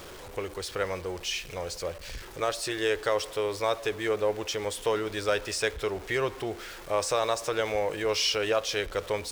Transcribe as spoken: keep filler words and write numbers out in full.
koliko je spreman da uči nove stvari. Naš cilj je, kao što znate, bio da obučimo sto ljudi za I T sektor u Pirotu. Sada nastavljamo još jače ka tom